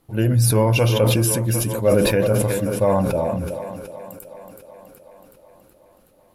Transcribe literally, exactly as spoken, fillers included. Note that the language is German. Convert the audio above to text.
Problem historischer Statistik ist die Qualität der verfügbaren Daten.